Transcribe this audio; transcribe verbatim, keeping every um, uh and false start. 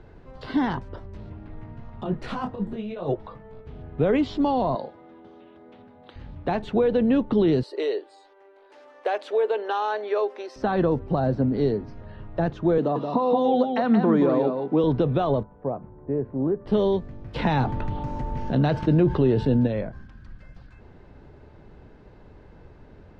tap on top of the yolk, very small. That's where the nucleus is. That's where the non-yolky cytoplasm is. That's where the, the whole, whole embryo, embryo will develop from. This little cap. And that's the nucleus in there.